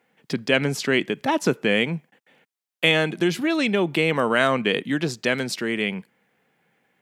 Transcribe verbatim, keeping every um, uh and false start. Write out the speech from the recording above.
to demonstrate that that's a thing. And there's really no game around it. You're just demonstrating